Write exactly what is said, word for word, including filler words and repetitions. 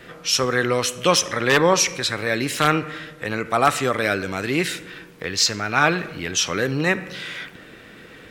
sobre los dos relevos que se realizan en el Palacio Real de Madrid, el semanal y el solemne.